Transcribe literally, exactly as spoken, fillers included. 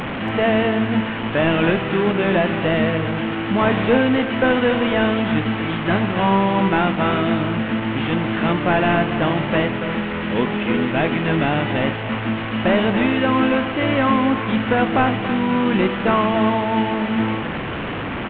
Faire le tour de la terre, moi je n'ai peur de rien, je suis un grand marin. Je ne crains pas la tempête, aucune vague ne m'arrête. Perdu dans l'océan qui perd par tous les temps.